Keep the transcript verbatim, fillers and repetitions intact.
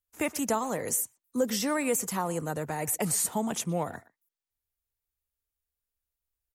fifty dollars. Luxurious Italian leather bags, and so much more.